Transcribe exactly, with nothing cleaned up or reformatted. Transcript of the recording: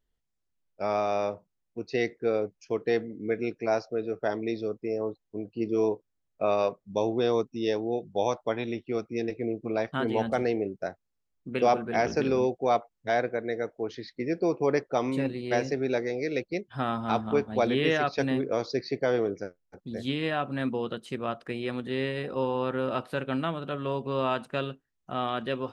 आ, कुछ एक अ, छोटे मिडिल क्लास में जो फैमिलीज होती हैं उस, उनकी जो अ, बहुएं होती है वो बहुत पढ़ी लिखी होती है लेकिन उनको लाइफ हाँ में जी, हाँ मौका जी। नहीं मिलता है। तो बिल्कुल आप बिल्कुल ऐसे बिल्कुल। लोगों को आप हायर करने का कोशिश कीजिए, तो थोड़े कम चलिए। पैसे भी लगेंगे लेकिन हाँ हाँ आपको हाँ एक हाँ, क्वालिटी ये शिक्षक आपने भी और शिक्षिका भी मिल सकते हैं। ये आपने बहुत अच्छी बात कही है मुझे। और अक्सर करना मतलब लोग आजकल अ, जब